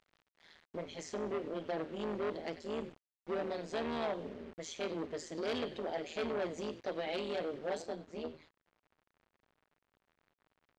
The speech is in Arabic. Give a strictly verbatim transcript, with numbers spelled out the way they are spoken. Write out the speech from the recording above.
بنحسهم بيبقوا ضاربين دول اكيد بيبقى منظرها مش حلو، بس اللي هي اللي بتبقى الحلوه دي الطبيعيه للوسط دي